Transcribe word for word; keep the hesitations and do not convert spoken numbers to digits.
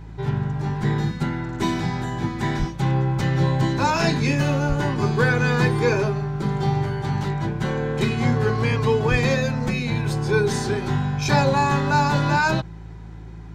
Are you a brown-eyed girl? Do you remember when we used to sing sha-la-la-la?